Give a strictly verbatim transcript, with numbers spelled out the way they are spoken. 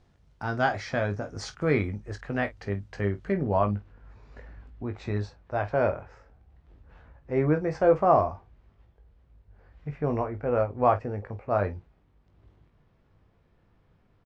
and that shows that the screen is connected to pin one, which is that earth. Are you with me so far? If you're not, you better write in and complain.